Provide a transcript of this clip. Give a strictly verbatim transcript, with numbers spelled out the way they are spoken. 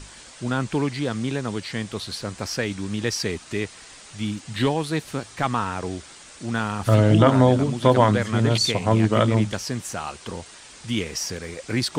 un'antologia millenovecentosessantasei duemilasette di Joseph Kamaru, una figura eh, della musica moderna del Kenya che merita senz'altro di essere riscoperta.